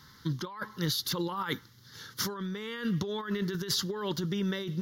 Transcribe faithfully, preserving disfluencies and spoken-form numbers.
darkness to light. For a man born into this world to be made